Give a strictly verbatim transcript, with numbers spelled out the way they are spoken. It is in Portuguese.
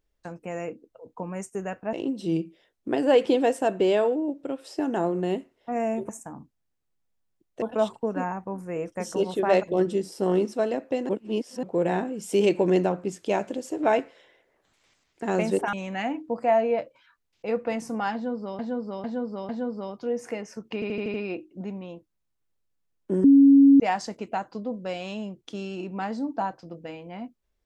achando que era como esse dá para Entendi. Mas aí quem vai saber é o profissional, né? é, ação. Vou Então, acho que procurar, vou ver o que se é que eu você vou tiver fazer. condições, vale a pena por isso, procurar. E se recomendar o psiquiatra, você vai. Às vezes, Pensar em, né? Porque aí eu penso mais nos outros, nos outros, nos outros, nos outros, esqueço que de mim. hum, Você acha que tá tudo bem, que mas não tá tudo bem, né?